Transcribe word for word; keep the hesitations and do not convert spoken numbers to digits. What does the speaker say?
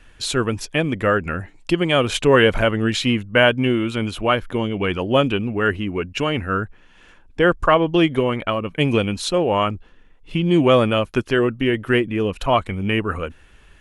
servants and the gardener, giving out a story of having received bad news and his wife going away to London, where he would join her. They're probably going out of England and so on. He knew well enough that there would be a great deal of talk in the neighborhood.